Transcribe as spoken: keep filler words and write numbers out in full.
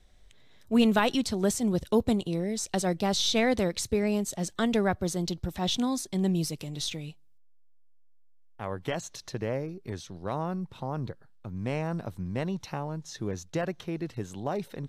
We invite you to listen with open ears as our guests share their experience as underrepresented professionals in the music industry. Our guest today is Ron Ponder, a man of many talents who has dedicated his life and